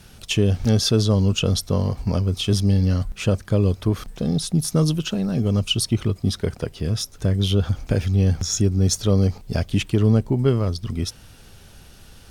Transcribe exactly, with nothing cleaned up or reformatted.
trakcie sezonu często nawet się zmienia siatka lotów. To jest nic nadzwyczajnego, na wszystkich lotniskach tak jest. Także pewnie z jednej strony jakiś kierunek ubywa, z drugiej strony